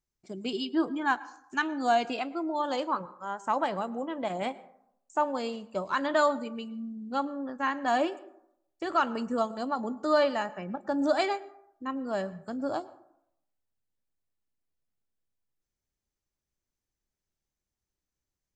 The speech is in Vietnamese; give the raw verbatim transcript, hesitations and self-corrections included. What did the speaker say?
chuẩn bị. Ví dụ như là năm người thì em cứ mua lấy khoảng sáu bảy gói bún em để, xong rồi kiểu ăn ở đâu thì mình ngâm ra ăn đấy. Chứ còn bình thường nếu mà bún tươi là phải mất cân rưỡi đấy, năm người cân rưỡi.